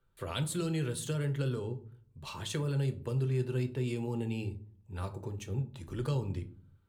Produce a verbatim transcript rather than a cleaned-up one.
ఫ్రాన్స్‌లోని రెస్టారెంట్లలో భాష వలన ఇబ్బందులు ఎదురైతాయేమోనని నాకు కొంచెం దిగులుగా ఉంది.